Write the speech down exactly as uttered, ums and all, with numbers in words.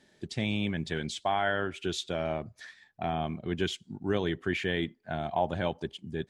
the team and to Inspire. Just uh, um, we just really appreciate uh, all the help that that